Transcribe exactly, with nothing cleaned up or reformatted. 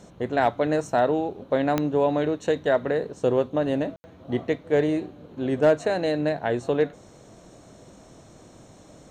એટલે આપણને સારું પરિણામ જોવા મળ્યું છે કે આપણે શરૂઆતમાં જ એને ડિટેક્ટ કરી લીધા છે અને એને આઇસોલેટ